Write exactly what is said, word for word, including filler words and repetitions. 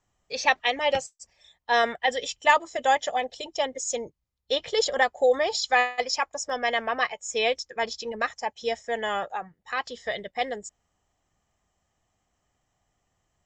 Ich habe einmal das, ähm, also ich glaube, für deutsche Ohren klingt ja ein bisschen eklig oder komisch, weil ich habe das mal meiner Mama erzählt, weil ich den gemacht habe hier für eine ähm, Party für Independence.